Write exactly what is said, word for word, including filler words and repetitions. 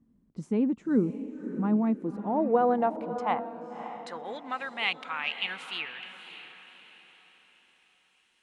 To say the truth, my wife was all well enough content till old Mother Magpie interfered.